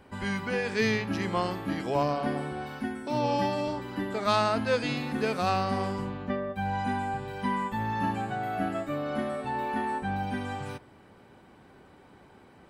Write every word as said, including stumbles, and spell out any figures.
Uber regiment du roi, oh, drap de riz de rat.